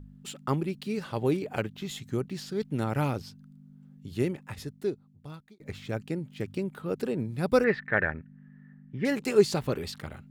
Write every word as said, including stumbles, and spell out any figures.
بہٕ چھس امریکی ہوٲیی اڈٕچہ سیکورٹی سۭتۍ ناراض ییٚمۍ اسہ تہٕ باقی اشیاء کٮ۪ن چیکنگ خٲطرٕ نیبر ٲسۍ کڑان ییٚلہ تہ أسۍ سفر ٲسۍ کران۔